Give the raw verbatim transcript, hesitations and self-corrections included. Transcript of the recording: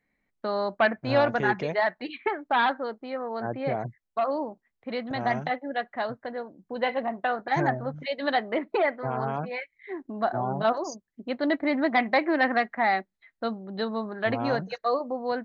तो पढ़ती है और हाँ ठीक बनाती है। जाती है। सास होती है, वो बोलती है, अच्छा। बहू फ्रिज में हाँ घंटा क्यों रखा है? उसका जो पूजा का घंटा होता है ना, तो वो हाँ फ्रिज में रख देती है। तो वो हाँ बोलती है, "ब- हाँ बहू, ये तूने फ्रिज में घंटा क्यों रख रखा है?" तो जो वो लड़की हाँ होती है, बहू, वो बोल